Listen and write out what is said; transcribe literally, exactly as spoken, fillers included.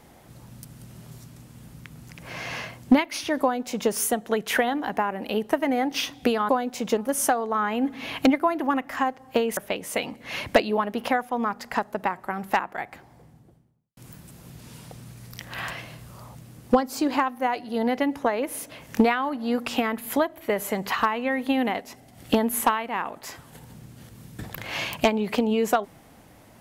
Next, you're going to just simply trim about an eighth of an inch beyond going to the sew line, and you're going to want to cut a facing, but you want to be careful not to cut the background fabric. Once you have that unit in place, now you can flip this entire unit inside out, and you can use a